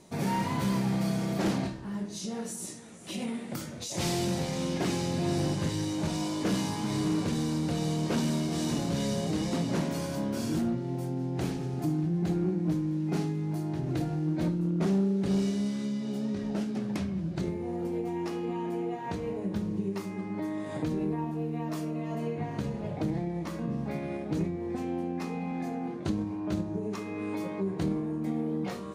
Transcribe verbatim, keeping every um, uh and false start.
I just can't change.